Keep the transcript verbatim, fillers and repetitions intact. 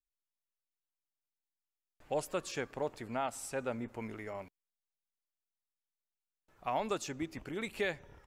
Ostaće protiv nas sedam i po miliona. A onda će biti prilike